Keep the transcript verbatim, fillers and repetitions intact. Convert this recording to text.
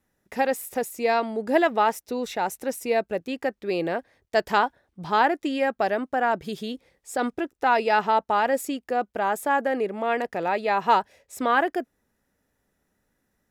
खरस्थस्य मुघलवास्तुशास्त्रस्य प्रतीकत्वेन तथा भारतीय परम्पराभिः सम्पृक्तायाः पारसीक प्रासादनिर्माणकलायाः स्मारकत्वेन